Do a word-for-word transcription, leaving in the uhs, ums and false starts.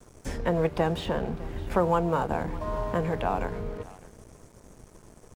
and redemption for one mother and her daughter.